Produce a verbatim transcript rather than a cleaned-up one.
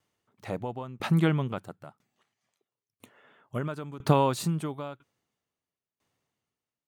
대법원 판결문 같았다. 얼마 전부터 신조가